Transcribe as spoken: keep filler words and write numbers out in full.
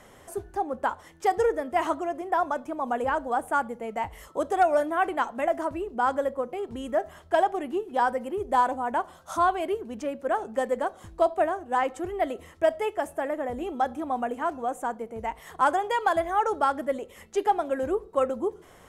ಸುತ್ತಮುತ್ತ ಚದುರದಂತೆ ಹಗುರದಿಂದ ಮಧ್ಯಮ ಮಳೆಯಾಗುವ ಸಾಧ್ಯತೆ ಇದೆ. ಉತ್ತರ ಒಳನಾಡಿನ ಬೆಳಗಾವಿ, ಬಾಗಲಕೋಟೆ, ಬೀದರ್, ಕಲಬುರಗಿ, ಯಾದಗಿರಿ, ಧಾರವಾಡ, ಹಾವೇರಿ, ವಿಜಯಪುರ, ಗದಗ, ಕೊಪ್ಪಳ, ರಾಯಚೂರಿನಲ್ಲಿ ಪ್ರತ್ಯೇಕ ಸ್ಥಳಗಳಲ್ಲಿ ಮಧ್ಯಮ ಮಳೆಯಾಗುವ ಸಾಧ್ಯತೆ ಇದೆ. ಅದರಂತೆ ಮಲೆನಾಡು ಭಾಗದಲ್ಲಿ ಚಿಕ್ಕಮಗಳೂರು, ಕೊಡಗು,